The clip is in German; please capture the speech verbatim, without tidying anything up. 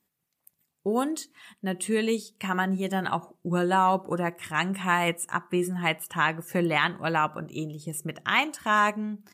Und natürlich kann man hier dann auch Urlaub oder Krankheits-, Abwesenheitstage für Lernurlaub und ähnliches mit eintragen.